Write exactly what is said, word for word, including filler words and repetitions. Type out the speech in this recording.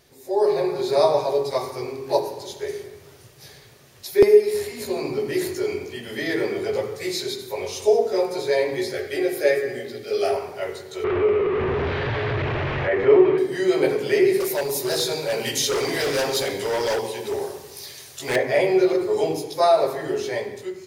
voor hen de zaal hadden trachten plat te spelen. Twee giechelende wichten die beweerden redactrices van een schoolkrant te zijn, wist hij binnen vijf minuten de laan uit te lullen. Hij vulde de uren met het legen van flessen en liep zo nu en dan zijn doorloopje door. Toen hij eindelijk rond twaalf uur zijn truc